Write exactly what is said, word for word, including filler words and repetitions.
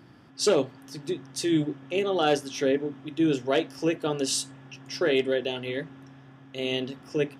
So to, do, to analyze the trade, what we do is right-click on this trade right down here and click